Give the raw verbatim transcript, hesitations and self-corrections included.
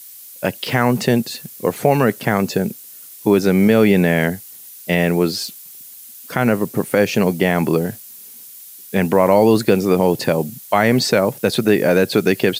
accountant or former accountant who was a millionaire and was kind of a professional gambler and brought all those guns to the hotel by himself. That's what they uh, that's what they kept